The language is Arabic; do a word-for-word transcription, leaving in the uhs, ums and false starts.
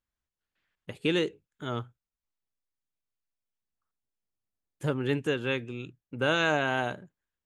احكي لي اه. تمرينة الرجل ده